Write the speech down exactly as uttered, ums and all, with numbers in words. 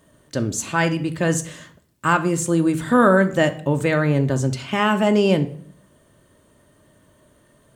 symptoms, Heidi, because obviously we've heard that ovarian doesn't have any, and